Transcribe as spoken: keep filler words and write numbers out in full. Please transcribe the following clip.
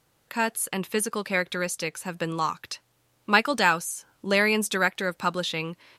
cuts, and physical characteristics have been locked. Michael Dowse, Larian's director of publishing,